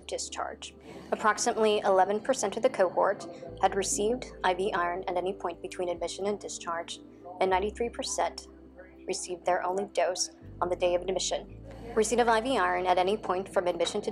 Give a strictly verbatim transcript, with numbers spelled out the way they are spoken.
discharge. Approximately eleven percent of the cohort had received I V iron at any point between admission and discharge, and ninety-three percent received their only dose on the day of admission. Receipt of I V iron at any point from admission to